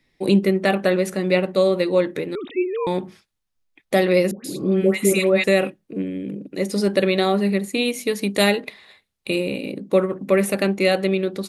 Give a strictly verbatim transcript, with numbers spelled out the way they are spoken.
intentar tal vez cambiar todo de golpe, ¿no? Tal vez mm, decir, voy a hacer mm, estos determinados ejercicios y tal, eh, por, por esta cantidad de minutos